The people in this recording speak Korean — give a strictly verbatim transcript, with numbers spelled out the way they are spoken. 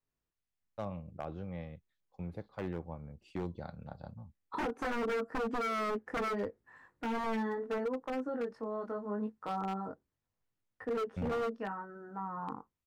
딱 나중에 검색하려고 하면 기억이 안 나잖아. 맞아, 나 그게, 그, 나는 외국 가수를 좋아하다 보니까 그게 응. 기억이 안 나.